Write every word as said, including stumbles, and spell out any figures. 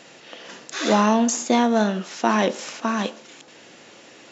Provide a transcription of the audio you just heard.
one seven five five